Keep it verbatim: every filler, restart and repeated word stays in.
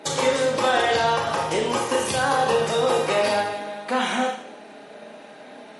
बड़ा इंतजार हो गया, कहाँ